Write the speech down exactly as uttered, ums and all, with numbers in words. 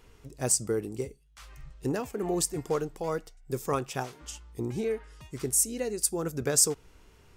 as Burden Gay. And now for the most important part, the front challenge. And here, you can see that it's one of the best